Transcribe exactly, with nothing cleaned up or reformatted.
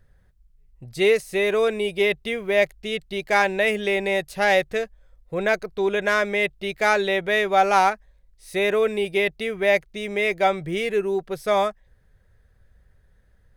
जे सेरोनिगेटिव व्यक्ति टीका नहि लेने छथि, हुनक तुलनामे टीका लेबयवला सेरोनिगेटिव व्यक्तिमे गम्भीर रूपसँ